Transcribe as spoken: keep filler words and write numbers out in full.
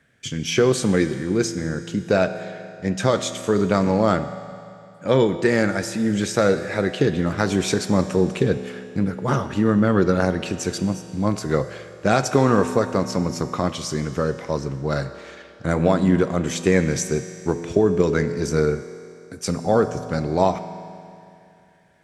and show somebody that you're listening, or keep that in touch further down the line. Oh, Dan, I see you've just had, had a kid. You know, how's your six-month-old kid? And you're like, wow, he remembered that I had a kid six months, months ago. That's going to reflect on someone subconsciously in a very positive way. And I want you to understand this, that rapport building is a, it's an art that's been lost